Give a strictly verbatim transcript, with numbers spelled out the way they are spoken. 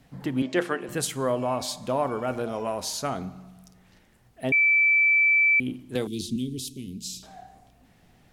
to be different if this were a lost daughter rather than a lost son. And there was no response.